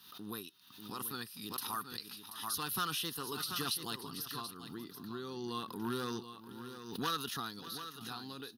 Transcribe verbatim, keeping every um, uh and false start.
Wait, what if I make a guitar pick? So I found a shape that looks just like one. It's called a real, real, uh, real, one of the triangles. Download it.